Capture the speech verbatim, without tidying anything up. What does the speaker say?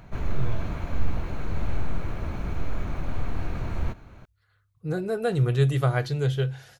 那那那你们这个地方还真的是